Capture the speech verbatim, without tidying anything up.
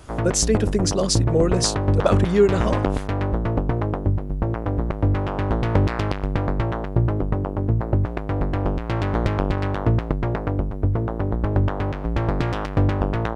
That state of things lasted more or less about a year and a half.